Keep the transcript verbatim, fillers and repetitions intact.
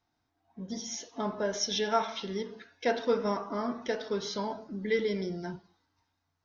dix impasse Gérard Philipe, quatre-vingt-un, quatre cents, Blay-les-Mines